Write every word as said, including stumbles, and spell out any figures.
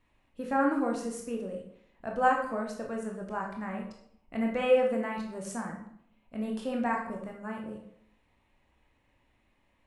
He found the horses speedily, a black horse that was of the Black Knight, and a bay of the Knight of the Sun, and he came back with them lightly.